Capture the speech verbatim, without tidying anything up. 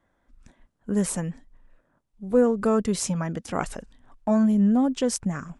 Listen, we'll go to see my betrothed, only not just now.